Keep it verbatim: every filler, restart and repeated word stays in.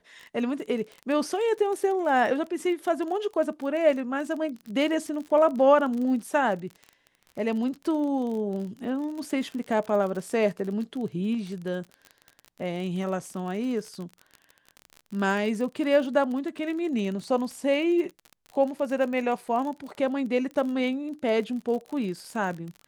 Ele muito ele meu sonho é ter um celular. Eu já pensei em fazer um monte de coisa por ele, mas a mãe dele, assim, não colabora muito, sabe? Ela é muito, eu não sei explicar a palavra certa, ela é muito rígida, é, em relação a isso. Mas eu queria ajudar muito aquele menino. Só não sei como fazer da melhor forma, porque a mãe dele também impede um pouco isso, sabe?